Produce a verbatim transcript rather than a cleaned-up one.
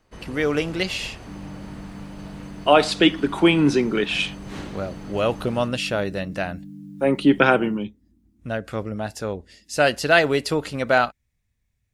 Real English? I speak the Queen's English. Well, welcome on the show then, Dan. Thank you for having me. No problem at all. So today we're talking about